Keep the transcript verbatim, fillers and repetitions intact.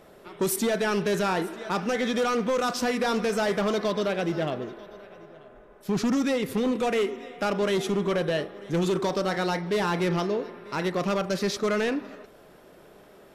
কুষ্টিয়াতে আনতে যাই, আপনাকে যদি রংপুর রাজশাহীতে আনতে যাই তাহলে কত টাকা দিতে হবে? শুরুতেই ফোন করে তারপরে শুরু করে দেয় যে হুজুর কত টাকা লাগবে, আগে ভালো আগে কথাবার্তা শেষ করে নেন,